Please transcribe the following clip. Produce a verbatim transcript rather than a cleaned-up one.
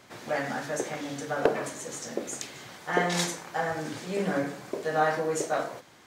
when I first came in development assistance. And um, you know that I've always felt